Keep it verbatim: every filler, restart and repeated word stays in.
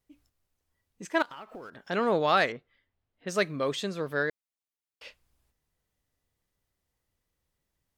He's kind of awkward. I don't know why. His like motions were very